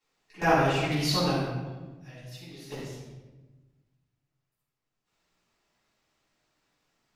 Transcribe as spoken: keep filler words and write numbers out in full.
Clara Julie son amour à l'issue de celle-ci.